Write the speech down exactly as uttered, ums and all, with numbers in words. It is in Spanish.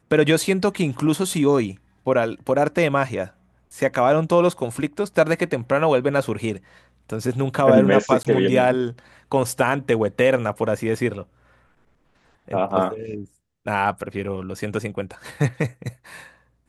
Pero yo siento que incluso si hoy, por, al- por arte de magia, se acabaron todos los conflictos, tarde que temprano vuelven a surgir. Entonces nunca va a haber El una mes paz que viene. mundial constante o eterna, por así decirlo. Ajá. Entonces, nada, prefiero los ciento cincuenta.